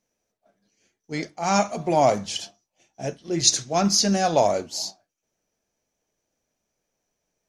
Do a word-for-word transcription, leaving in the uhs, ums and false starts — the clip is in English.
We are obliged, at least once in our lives.